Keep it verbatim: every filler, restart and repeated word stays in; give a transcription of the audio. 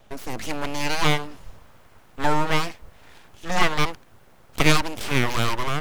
หนังสือพิมพ์วันนี้หรือยังรู้ไหมเรื่องนั้นกลายเป็นข่าวแล้วนะ